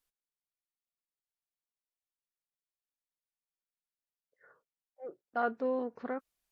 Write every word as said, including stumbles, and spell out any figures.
나도 그럴